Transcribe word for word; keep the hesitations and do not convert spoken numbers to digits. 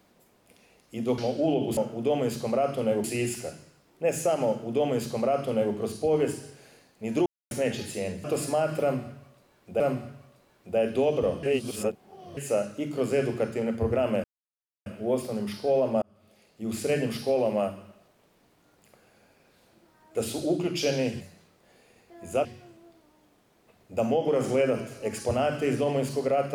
I dok smo ulogu u Domovinskom ratu nego Siska, ne samo u Domovinskom ratu nego kroz povijest, ni drugi neće cijeniti. Zato smatram da, da je dobro i kroz edukativne programe u osnovnim školama i u srednjim školama da su uključeni da mogu razgledati eksponate iz Domovinskog rata,